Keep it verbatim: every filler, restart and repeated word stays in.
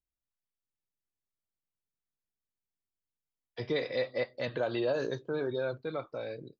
Es que eh, eh, en realidad esto debería dártelo hasta el,